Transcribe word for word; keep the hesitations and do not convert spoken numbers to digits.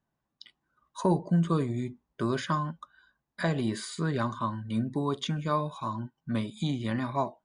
后工作于德商、爱丽丝洋行、宁波经销行美益颜料号。